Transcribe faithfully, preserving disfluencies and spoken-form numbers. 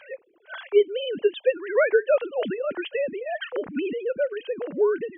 It means that Spin Rewriter doesn't only understand the actual meaning of every single word in